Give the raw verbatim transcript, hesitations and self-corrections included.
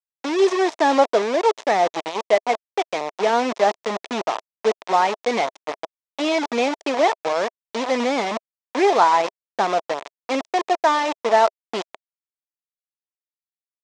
These were some of the little tragedies that had sickened young Justin Peabody with life in Edgewood, and Nancy Wentworth, even then, realized some of them and sympathized without speaking.